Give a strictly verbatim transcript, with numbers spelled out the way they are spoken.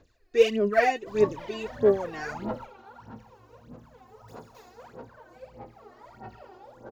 Being red with B four now.